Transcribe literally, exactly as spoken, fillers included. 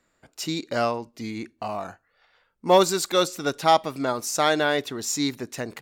T L D R. Moses goes to the top of Mount Sinai to receive the Ten